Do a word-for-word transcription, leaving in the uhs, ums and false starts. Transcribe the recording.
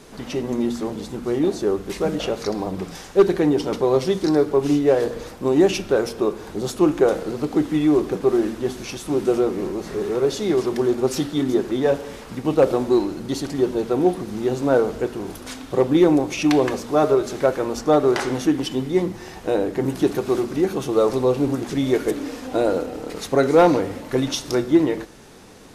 В течение месяца он здесь не появился, подписали сейчас команду. Это, конечно, положительно повлияет, но я считаю, что за столько, за такой период, который здесь существует даже в России уже более двадцати лет, и я депутатом был десять лет на этом округе, я знаю эту проблему, с чего она складывается, как она складывается. На сегодняшний день э, комитет, который приехал сюда, уже должны были приехать э, с программой количества денег.